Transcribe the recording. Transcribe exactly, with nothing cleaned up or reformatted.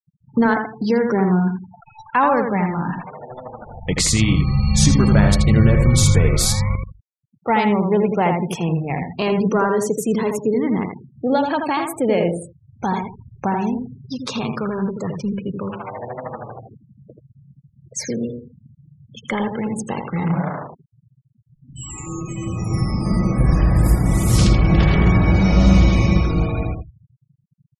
Not your grandma, our grandma. Exceed. Superfast internet from space. Brian, we're really glad you came here. And you brought us Exceed high-speed internet. We love how fast it is. But, Brian, you can't go around abducting people. Sweetie, you gotta bring us back grandma.